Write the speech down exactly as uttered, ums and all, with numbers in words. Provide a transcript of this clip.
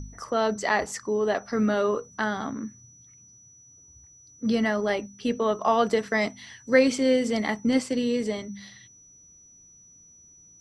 clubs at school that promote, um, you know, like people of all different races and ethnicities, and